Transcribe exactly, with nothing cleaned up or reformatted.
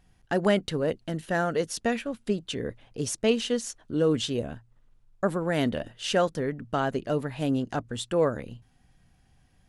I went to it and found its special feature a spacious loggia, or veranda, sheltered by the overhanging upper story.